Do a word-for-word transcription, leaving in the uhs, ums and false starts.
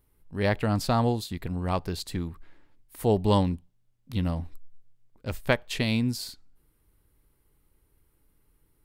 reactor ensembles. You can route this to full-blown, you know, effect chains.